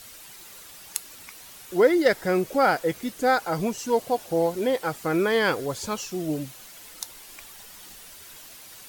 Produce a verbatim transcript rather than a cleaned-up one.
We ye kanko a ekita ahosuo kokko ne afanan a wosaso wom.